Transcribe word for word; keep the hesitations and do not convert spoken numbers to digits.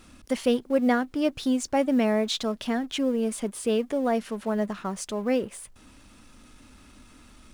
The fate would not be appeased by the marriage till Count Julius had saved the life of one of the hostile race.